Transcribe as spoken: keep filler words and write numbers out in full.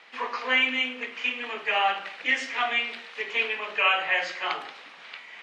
proclaiming the kingdom of God is coming, the kingdom of God has come.